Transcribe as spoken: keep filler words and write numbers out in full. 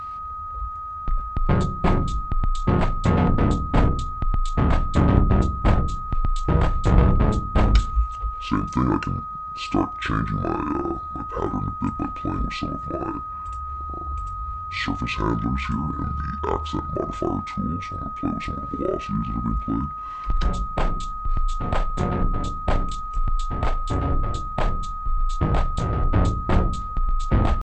Same thing, I can start changing my, uh, my pattern a bit by playing with some of my uh, surface handlers here in the accent modifier tool. So I'm going to play with some of the velocities that are being played.